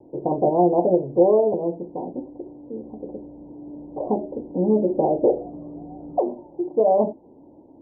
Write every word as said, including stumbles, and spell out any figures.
or something. I don't know, it was boring, and I was just like, let's just see if I could just cut this, and I was just like, so...